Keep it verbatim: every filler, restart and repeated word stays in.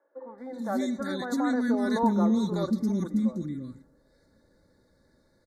cuvinte ale celui mai mare teolog al tuturor timpurilor.